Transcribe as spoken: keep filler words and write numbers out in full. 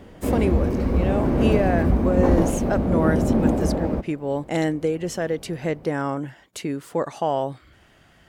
Funny one, you know, he uh, was up north with this group of people, and they decided to head down to Fort Hall.